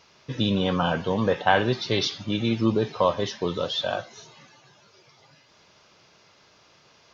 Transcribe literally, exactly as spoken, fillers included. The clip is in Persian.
دینی مردم به طرز چشمگیری رو به کاهش گذاشته است.